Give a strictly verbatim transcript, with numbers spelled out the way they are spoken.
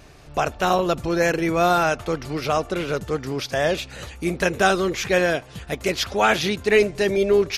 per tal de poder arribar a tots vosaltres, a tots vostès, intentar doncs, que aquests quasi trenta minuts